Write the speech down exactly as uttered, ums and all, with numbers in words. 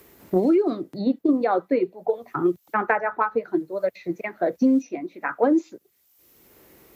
不用一定要对簿公堂，让大家花费很多的时间和金钱去打官司。